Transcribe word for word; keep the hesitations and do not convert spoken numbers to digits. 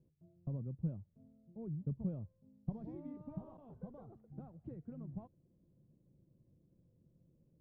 봐봐 몇 퍼야? 어 이 몇 퍼야? 봐봐 십이 퍼. 봐봐 봐봐. 야 오케이 그러면 과